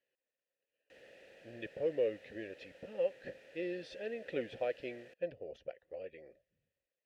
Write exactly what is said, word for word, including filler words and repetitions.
Nipomo Community Park is and includes hiking and horseback riding.